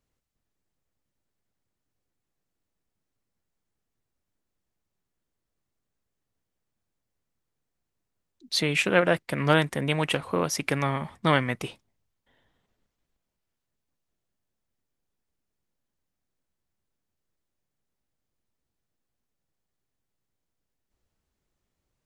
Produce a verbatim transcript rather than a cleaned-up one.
Sí, yo la verdad es que no le entendí mucho al juego, así que no, no me metí.